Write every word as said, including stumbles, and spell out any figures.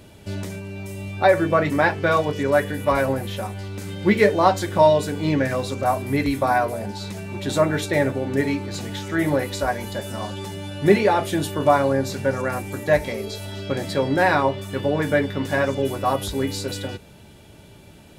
Hi everybody, Matt Bell with the Electric Violin Shop. We get lots of calls and emails about MIDI violins, which is understandable. MIDI is an extremely exciting technology. MIDI options for violins have been around for decades, but until now have only been compatible with obsolete systems